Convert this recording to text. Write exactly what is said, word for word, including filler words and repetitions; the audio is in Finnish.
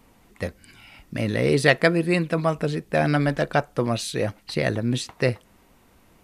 Meillä isä kävi rintamalta sitten aina meitä katsomassa ja siellä me sitten